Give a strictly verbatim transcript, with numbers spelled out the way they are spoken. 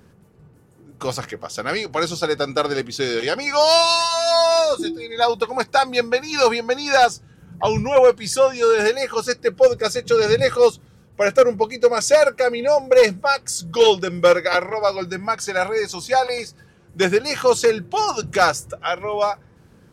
cosas que pasan. Amigo, por eso sale tan tarde el episodio de hoy. Amigos, estoy en el auto. ¿Cómo están? Bienvenidos, bienvenidas a un nuevo episodio Desde Lejos. Este podcast hecho desde lejos para estar un poquito más cerca. Mi nombre es Max Goldenberg, arroba Goldenmax en las redes sociales. Desde Lejos el podcast, arroba